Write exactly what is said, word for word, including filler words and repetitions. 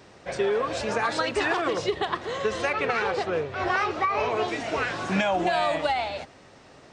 Two? She's Ashley oh two. The second Ashley. No way. No way.